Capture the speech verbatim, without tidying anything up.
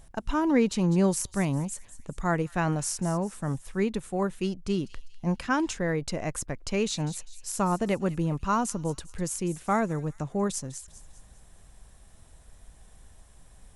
Upon reaching Mule Springs, the party found the snow from three to four feet deep, and contrary to expectations, saw that it would be impossible to proceed farther with the horses.